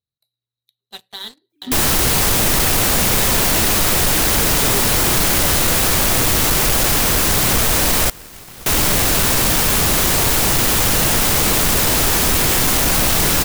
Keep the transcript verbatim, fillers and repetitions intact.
Per tant,